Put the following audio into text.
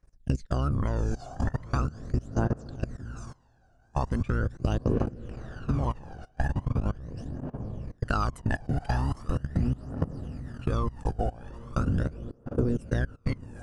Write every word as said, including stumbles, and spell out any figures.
It's going rose from her cock and starts to pop into her like a lot more and more. The gods met in council and Joe for war thunder, who is their king.